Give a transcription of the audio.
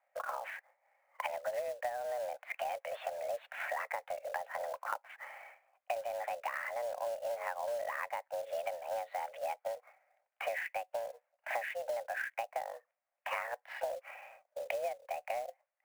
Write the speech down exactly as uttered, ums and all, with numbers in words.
drauf. Eine Glühbirne mit gelblichem Licht flackerte über seinem Kopf. In den Regalen um ihn herum lagerten jede Menge Servietten, Tischdecken, verschiedene Bestecke, Kerzen, Bierdeckel,